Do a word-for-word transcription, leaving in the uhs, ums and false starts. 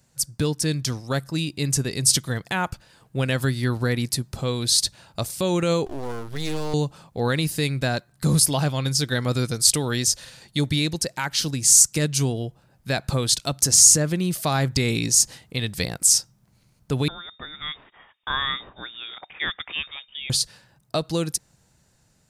It's built in directly into the Instagram app whenever you're ready to post a photo or a reel or anything that goes live on Instagram other than stories. You'll be able to actually schedule that post up to seventy-five days in advance. The way upload it